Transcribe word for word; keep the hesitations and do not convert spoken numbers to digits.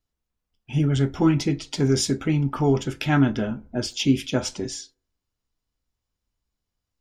He was appointed to the Supreme Court of Canada as Chief Justice.